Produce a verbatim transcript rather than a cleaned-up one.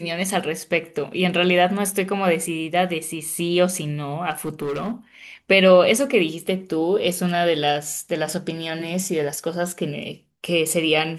opiniones al respecto y en realidad no estoy como decidida de si sí o si no a futuro, pero eso que dijiste tú es una de las de las opiniones y de las cosas que, ne- que serían